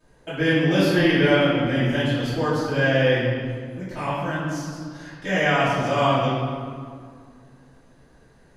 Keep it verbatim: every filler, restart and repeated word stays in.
I've been listening to paying attention to sports today. The conference chaos is on.